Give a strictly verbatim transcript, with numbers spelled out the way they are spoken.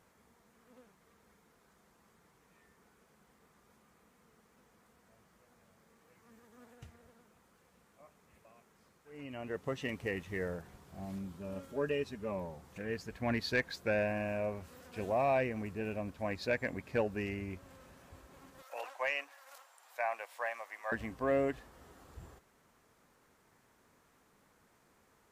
Under push-in cage here on the, four days ago. Today's the twenty-sixth of July and we did it on the twenty-second. We killed the old queen, found a frame of emerging brood.